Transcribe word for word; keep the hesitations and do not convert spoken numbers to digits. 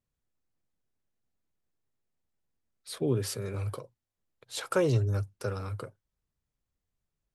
そうですね。なんか、社会人になったらなんか、